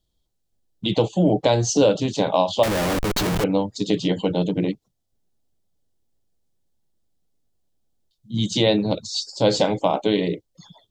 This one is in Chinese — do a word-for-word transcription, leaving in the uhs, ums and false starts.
你的父母干涉，就讲啊，算了，那就结婚咯，直接结婚了，对不对？意见和和想法，对，